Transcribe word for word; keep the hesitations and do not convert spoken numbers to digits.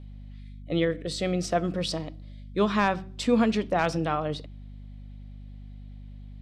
and you're assuming seven percent, you'll have two hundred thousand dollars